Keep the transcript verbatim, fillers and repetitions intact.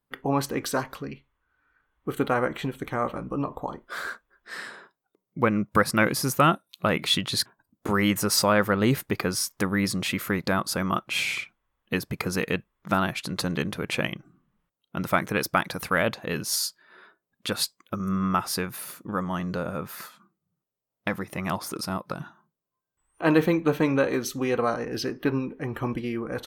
almost exactly with the direction of the caravan, but not quite. When Briss notices that, like, she just breathes a sigh of relief, because the reason she freaked out so much is because it had vanished and turned into a chain. And the fact that it's back to thread is just a massive reminder of everything else that's out there. And I think the thing that is weird about it is it didn't encumber you at